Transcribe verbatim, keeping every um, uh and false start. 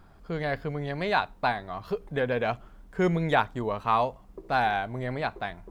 คือไงคือมึงยังไม่อยากแต่งเหรอคือเดี๋ยวเดี๋ยวเดี๋ยวคือมึงอยากอยู่กับเขาแต่มึงยังไม่อยากแต่ง